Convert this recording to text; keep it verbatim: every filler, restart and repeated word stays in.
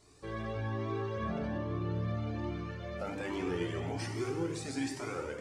Антонина и ее муж вернулись из ресторана,